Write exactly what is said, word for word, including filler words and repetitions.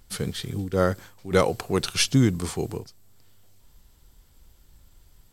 functie. Hoe, daar, hoe daarop wordt gestuurd bijvoorbeeld.